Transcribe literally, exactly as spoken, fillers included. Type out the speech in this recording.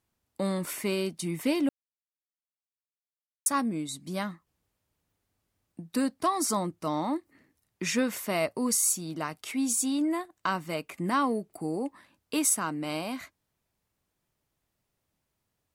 On fait du vélo. S'amuse bien. De temps en temps, je fais aussi la cuisine avec Naoko et sa mère.